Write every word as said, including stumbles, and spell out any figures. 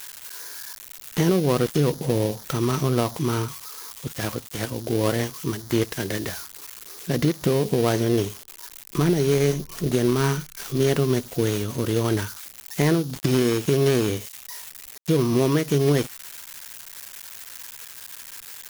En owoto ci o ka ma olok ma ocako cek ogure madit adada ladito owaco ni man aye gin ma amyero me kweyo Oriona en odye ki ngeye ci omwome ki ngwec